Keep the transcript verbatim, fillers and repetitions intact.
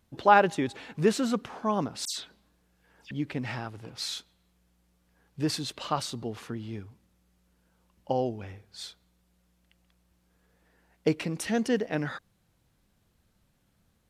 platitudes. This is a promise. You can have this. This is possible for you. Always. A contented and